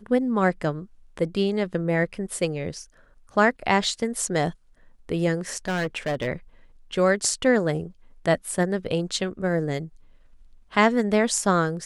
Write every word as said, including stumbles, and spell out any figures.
Edwin Markham, the Dean of American Singers, Clark Ashton Smith, the young star treader, George Sterling, that son of ancient Merlin, have in their songs